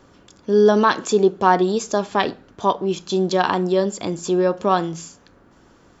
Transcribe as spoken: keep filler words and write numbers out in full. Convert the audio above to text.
Lemak Cili Padi Stir Fried Pork with Ginger Onions and Cereal Prawns